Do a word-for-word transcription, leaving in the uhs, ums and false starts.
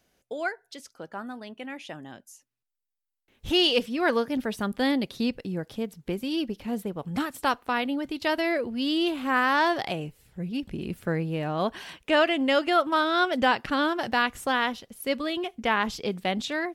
Or just click on the link in our show notes. Hey, if you are looking for something to keep your kids busy because they will not stop fighting with each other, we have a freebie for you. Go to no guilt mom dot com backslash sibling dash adventure